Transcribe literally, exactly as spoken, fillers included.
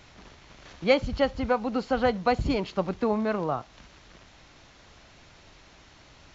Я сейчас тебя буду сажать в бассейн, чтобы ты умерла.